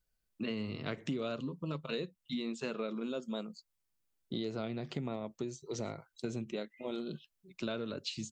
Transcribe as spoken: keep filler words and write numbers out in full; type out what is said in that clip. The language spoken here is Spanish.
eh, activarlo con la pared y encerrarlo en las manos. Y esa vaina quemaba, pues, o sea, se sentía como el, claro, la chispa